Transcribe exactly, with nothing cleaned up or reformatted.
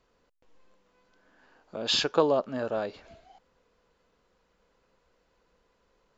шоколадный рай.